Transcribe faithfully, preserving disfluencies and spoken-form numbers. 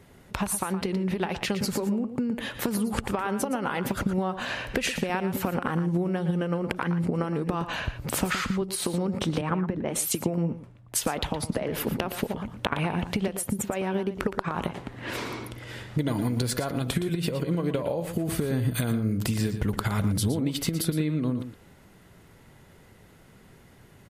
Passantinnen vielleicht schon zu vermuten versucht waren, sondern einfach nur Beschwerden von Anwohnerinnen und Anwohnern über Verschmutzung und Lärmbelästigung zweitausendelf und davor. Daher die letzten zwei Jahre die Blockade. Genau, und es gab natürlich auch immer wieder Aufrufe, ähm, diese Blockaden so nicht hinzunehmen und